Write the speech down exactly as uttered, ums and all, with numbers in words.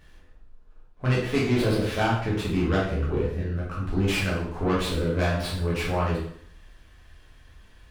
When it figures as a factor to be reckoned with in the completion of a course of events in which one is